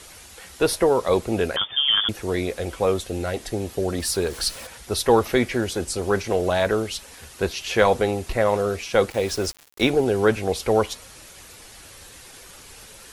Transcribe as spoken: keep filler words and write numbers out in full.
The store opened in eighteen eighty-three and closed in nineteen forty-six. The store features its original ladders, the shelving, counters, showcases, even the original store